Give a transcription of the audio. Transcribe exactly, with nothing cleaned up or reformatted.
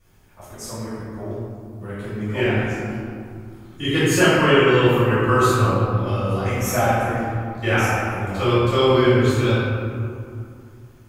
I've got somewhere to go where I can make yeah. amazing. You can separate it a little from your personal uh, life. Exactly. Yeah, exactly. So, totally understood.